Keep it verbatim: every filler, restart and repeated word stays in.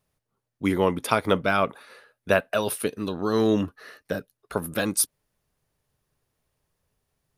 We are going to be talking about that elephant in the room that prevents